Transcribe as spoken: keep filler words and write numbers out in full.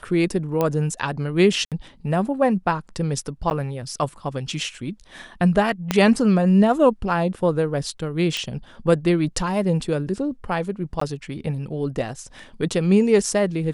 created Rawdon's admiration never went back to Mister Polonius of Coventry Street, and that gentleman never applied for their restoration, but they retired into a little private repository in an old desk, which Amelia Sedley had